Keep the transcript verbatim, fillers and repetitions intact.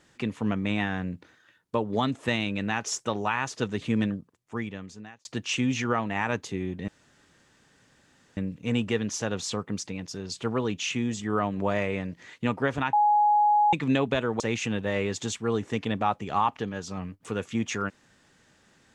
from a man, but one thing, and that's the last of the human freedoms, and that's to choose your own attitude in, in any given set of circumstances, to really choose your own way. And, you know, Griffin, I think of no better conversation today is just really thinking about the optimism for the future